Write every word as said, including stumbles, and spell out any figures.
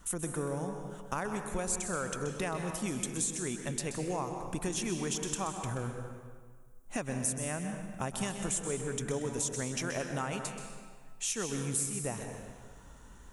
For the girl, I request her to go down with you to the street and take a walk because you wish to talk to her. Heavens, man, I can't persuade her to go with a stranger at night. Surely you see that.